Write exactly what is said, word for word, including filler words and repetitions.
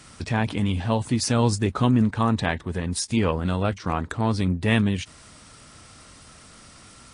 attack any healthy cells they come in contact with and steal an electron, causing damage